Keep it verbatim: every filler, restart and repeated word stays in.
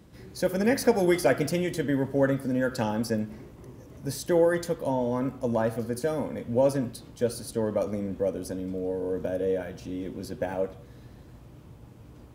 So for the next couple of weeks, I continued to be reporting for the New York Times, and the story took on a life of its own. It wasn't just a story about Lehman Brothers anymore or about A I G. It was about